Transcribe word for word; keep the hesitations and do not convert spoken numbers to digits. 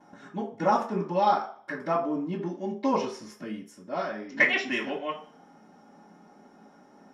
Ну, драфт эн бэ а, когда бы он ни был, он тоже состоится, да? Конечно, его можно.